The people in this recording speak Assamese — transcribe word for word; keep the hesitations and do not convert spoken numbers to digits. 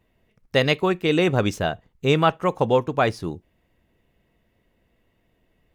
তেনেকৈ কেলেই ভাবিছা এইমাত্ৰ খবৰটো পাইছোঁ